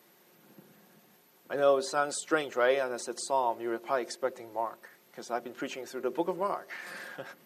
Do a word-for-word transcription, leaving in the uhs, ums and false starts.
I know it sounds strange, right? And I said Psalm. You were probably expecting Mark, because I've been preaching through the book of Mark.